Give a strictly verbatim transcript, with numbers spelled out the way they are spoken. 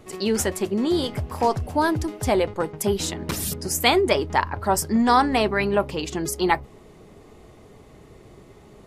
use a technique called quantum teleportation to send data across non-neighboring locations in a